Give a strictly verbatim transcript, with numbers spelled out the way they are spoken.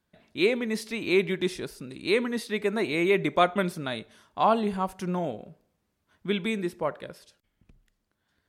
ఏ ministry ఏ duties చేస్తుంది, ఏ ministry కింద ఏ ఏ departments ఉన్నాయి, all you have to know will be in this podcast.